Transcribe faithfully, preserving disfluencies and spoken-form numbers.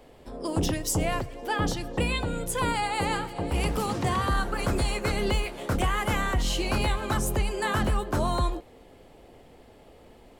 Лучше всех ваших принцев. И куда бы ни вели горящие мосты на любом.